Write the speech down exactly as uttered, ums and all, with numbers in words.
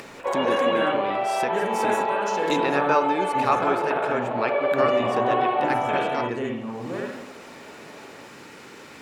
through the twenty twenty-six season. In N F L news, Cowboys head coach Mike McCarthy said that if Dak Prescott is